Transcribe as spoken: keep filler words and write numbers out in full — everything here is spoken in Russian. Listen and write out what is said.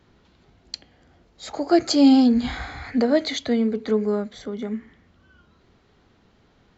скукотень давайте что нибудь другое обсудим